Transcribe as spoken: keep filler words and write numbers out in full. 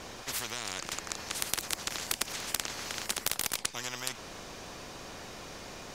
For that, I'm going to make